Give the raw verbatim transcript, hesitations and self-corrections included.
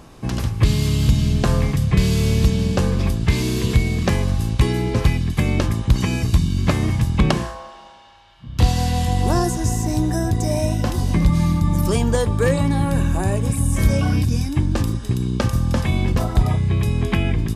Was a single day, the flame that burned our heart is fading.